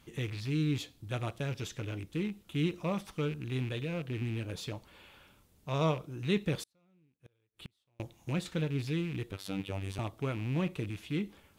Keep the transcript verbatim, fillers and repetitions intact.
exigent davantage de scolarité, qui offrent les meilleures rémunérations. Or, les personnes qui sont moins scolarisées, les personnes qui ont des emplois moins qualifiés,